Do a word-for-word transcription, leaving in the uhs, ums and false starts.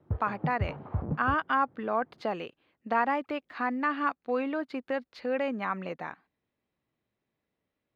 ᱯᱟᱦᱴᱟ ᱨᱮ ᱟ ᱟᱯ ᱞᱚᱴ ᱪᱚᱞᱮ ᱫᱟᱨᱟᱭ ᱛᱮ ᱠᱷᱟᱱᱱᱟ ᱟᱜ ᱯᱳᱭᱞᱳ ᱪᱤᱛᱟᱹᱨ ᱪᱷᱟᱹᱲ ᱮ ᱧᱟᱢ ᱞᱮᱫᱟ ᱾